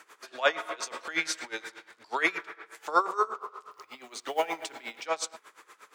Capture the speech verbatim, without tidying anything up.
life as a priest with great fervor. He was going to be just